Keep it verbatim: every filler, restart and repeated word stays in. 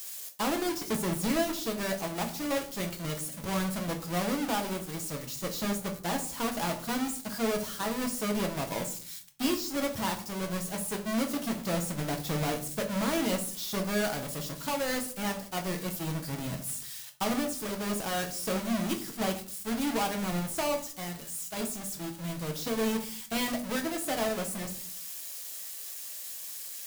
Element is a zero-sugar electrolyte drink mix born from the growing body of research that shows the best health outcomes occur with higher sodium levels. Each little pack delivers a significant dose of electrolytes, but minus sugar, artificial colors, and other iffy ingredients. Element's flavors are so unique, like fruity watermelon salt and spicy sweet mango chili, and we're going to set our listeners